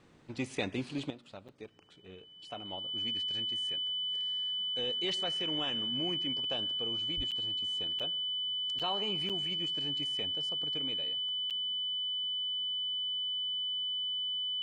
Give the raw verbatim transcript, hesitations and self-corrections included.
trezentos e sessenta. Infelizmente gostava de ter, porque uh, está na moda, os vídeos trezentos e sessenta. Uh, este vai ser um ano muito importante para os vídeos trezentos e sessenta. Já alguém viu vídeos trezentos e sessenta, só para ter uma ideia?